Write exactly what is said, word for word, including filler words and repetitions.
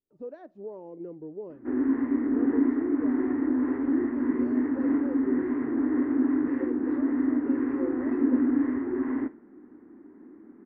So that's wrong, number one. Number two, Rob, you can then say this. The announcer in the arena